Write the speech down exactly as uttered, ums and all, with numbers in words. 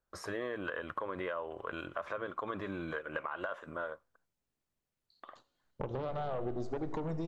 الممثلين ال- الكوميدي او الافلام الكوميدي اللي اللي معلقه في دماغك. والله انا بالنسبه لي الكوميدي